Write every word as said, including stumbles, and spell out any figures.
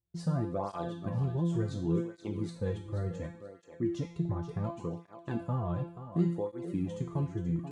Inside Raj, but he was resolute in his first project, rejected my counsel, and I, therefore, refused to contribute.